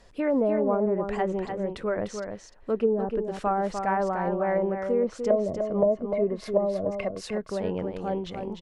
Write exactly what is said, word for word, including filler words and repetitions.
Here and there wandered a peasant or a tourist, looking up at the far skyline where in the clear stillness a multitude of swallows kept circling and plunging.